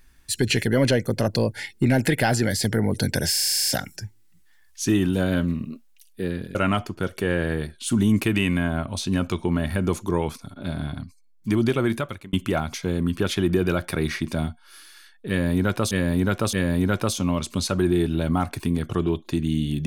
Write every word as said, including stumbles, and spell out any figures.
specie che abbiamo già incontrato in altri casi, ma è sempre molto interessante. Sì, il, eh, era nato perché su LinkedIn eh, ho segnato come Head of Growth. Eh, devo dire la verità perché mi piace, mi piace l'idea della crescita. Eh, in, realtà, eh, in, realtà, eh, in realtà sono responsabile del marketing e prodotti di,